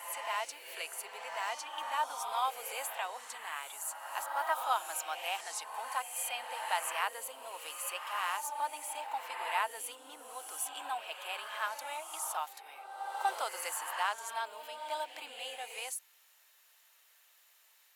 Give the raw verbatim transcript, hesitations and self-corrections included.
Cidade, flexibilidade e dados novos extraordinários. As plataformas modernas de Contact Center baseadas em nuvens C K As podem ser configuradas em minutos e não requerem hardware e software. Com todos esses dados na nuvem pela primeira vez,